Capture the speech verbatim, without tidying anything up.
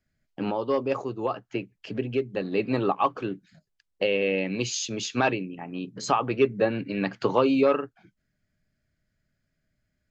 الموضوع بياخد وقت كبير جدا، لان العقل آه، مش مش مرن. يعني صعب جدا انك تغير